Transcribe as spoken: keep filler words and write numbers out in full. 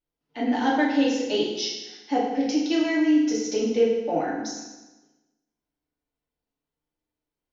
and the uppercase H have particularly distinctive forms.